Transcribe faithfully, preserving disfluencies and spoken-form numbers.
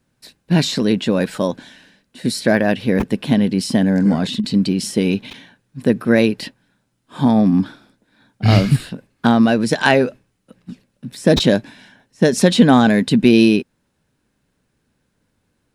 especially joyful to start out here at the Kennedy Center in Washington, D C, the great home of, um, I was, I, such a, such an honor to be